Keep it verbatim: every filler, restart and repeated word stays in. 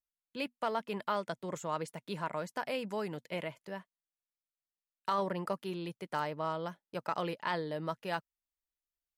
Lippalakin alta tursuavista kiharoista ei voinut erehtyä. Aurinko killitti taivaalla, joka oli ällömakea